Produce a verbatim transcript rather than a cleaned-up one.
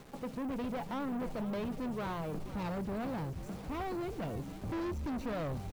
Opportunity to own this amazing ride. Power door locks, power windows, cruise control.